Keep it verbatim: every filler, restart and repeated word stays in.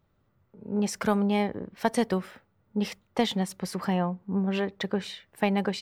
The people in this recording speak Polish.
nieskromnie facetów. Niech też nas posłuchają. Może czegoś fajnego się